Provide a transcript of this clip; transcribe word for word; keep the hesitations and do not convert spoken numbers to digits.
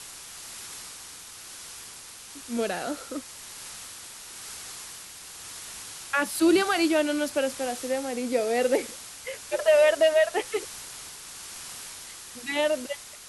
Morado. Azul y amarillo. Ah, no, no, espera, espera. Azul y amarillo. Verde. Verde, verde, verde. Verde.